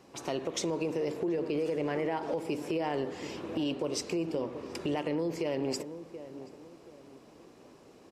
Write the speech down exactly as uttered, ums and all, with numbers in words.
Hasta el próximo quince de julio que llegue de manera oficial y por escrito la renuncia del Ministerio.